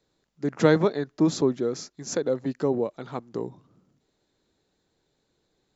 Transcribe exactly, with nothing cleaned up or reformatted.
the driver and two soldiers inside the vehicle were unharmed though